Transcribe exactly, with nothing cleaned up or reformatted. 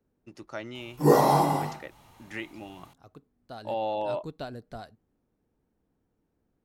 untuk Kanye. Aku cakap Drake more. Aku tak oh. aku tak letak